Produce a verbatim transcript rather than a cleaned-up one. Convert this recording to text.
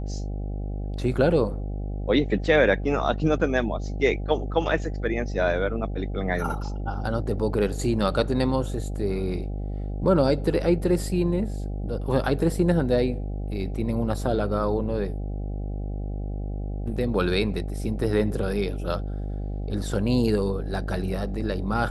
Sí, claro. Oye, qué chévere, aquí no, aquí no tenemos. Así que, ¿cómo, cómo es esa experiencia de ver una película en IMAX? Ah, no te puedo creer. Sí, no, acá tenemos este. Bueno, hay, tre- hay tres cines. do- o sea, hay tres cines donde hay, eh, tienen una sala cada uno de, de envolvente, te sientes dentro de ellos. O sea, el sonido, la calidad de la imagen.